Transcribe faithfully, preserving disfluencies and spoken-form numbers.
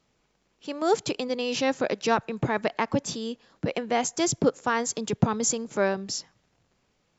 He moved to Indonesia for a job in private equity where investors put funds into promising firms